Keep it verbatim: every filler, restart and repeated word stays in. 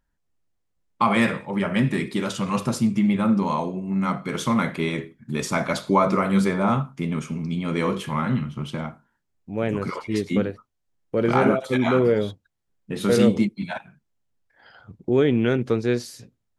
A ver, obviamente, quieras o no, estás intimidando a una persona que le sacas cuatro años de edad, tienes un niño de ocho años, o sea, yo Bueno, creo que sí, por, sí. e- por ese Claro, o lado lo sea, veo. eso es Pero, intimidar. uy, no, entonces.